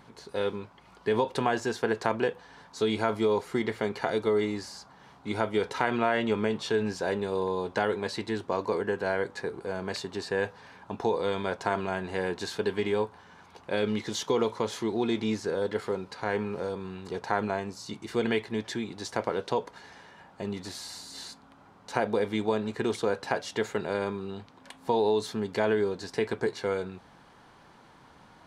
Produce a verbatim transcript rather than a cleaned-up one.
Um, they've optimized this for the tablet, so you have your three different categories. You have your timeline, your mentions, and your direct messages, but I got rid of direct uh, messages here and put um, a timeline here just for the video. Um, you can scroll across through all of these uh, different time um, your timelines. If you want to make a new tweet, you just tap at the top and you just type whatever you want. You could also attach different um, photos from your gallery, or just take a picture and